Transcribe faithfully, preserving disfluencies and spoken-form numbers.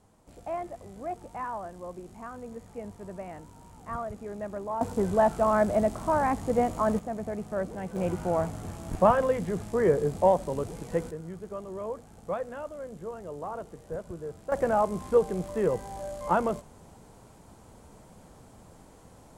And Rick Allen will be pounding the skins for the band. Allen, if you remember, lost his left arm in a car accident on December thirty-first, nineteen eighty-four. Finally, Giuffria is also looking to take their music on the road. Right now, they're enjoying a lot of success with their second album, Silk and Steel. I must